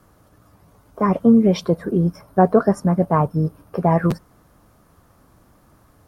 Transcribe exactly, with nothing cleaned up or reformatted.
در این رشته توییت و دو قسمت بعدی که در روز